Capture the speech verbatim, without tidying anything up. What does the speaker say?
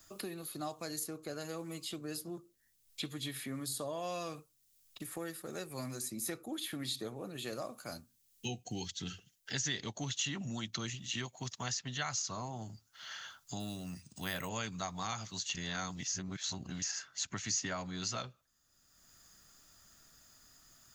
e no final pareceu que era realmente o mesmo tipo de filme, só que foi, foi levando, assim. Você curte filme de terror no geral, cara? Eu curto. Quer dizer, eu curti muito. Hoje em dia eu curto mais filme de ação, um, um herói da Marvel, um filme superficial mesmo, sabe?